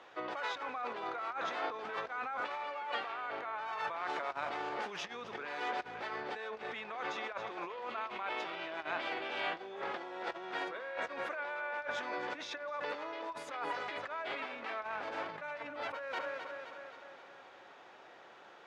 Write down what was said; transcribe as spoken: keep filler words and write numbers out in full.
Paixão maluca agitou meu carnaval. A vaca, a vaca fugiu do brejo, deu um pinote e atolou na matinha. O povo fez um frejo, encheu a pulsa e caipirinha, cai no frevo.